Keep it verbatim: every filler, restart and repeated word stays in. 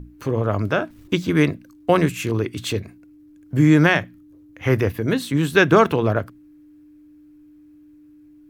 programda iki bin on üç yılı için büyüme hedefimiz yüzde dört olarak